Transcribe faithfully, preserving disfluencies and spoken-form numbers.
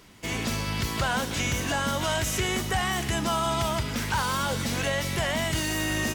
紛らわしてても溢れてる